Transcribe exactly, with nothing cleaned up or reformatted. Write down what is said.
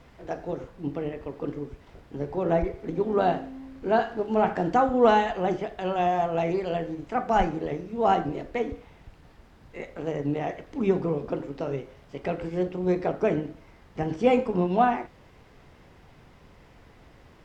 D'acord, compararé col conjunts. D'acord, io la, la, me la cantavo la, la, la, la, la di treball, la lluai, mia pell, e poi io che lo canto també. Se qualcuno si trova qualcuno d'ancien come moi,